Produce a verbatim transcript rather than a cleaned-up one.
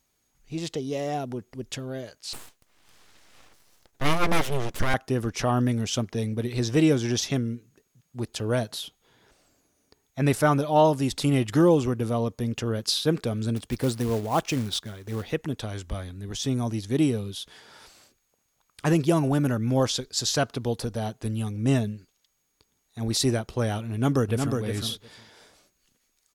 He's just a yab with, with Tourette's. I don't imagine he's attractive or charming or something, but his videos are just him with Tourette's. And they found that all of these teenage girls were developing Tourette's symptoms, and it's because they were watching this guy. They were hypnotized by him. They were seeing all these videos. I think young women are more su- susceptible to that than young men, and we see that play out in a number of different number ways. Of different, different.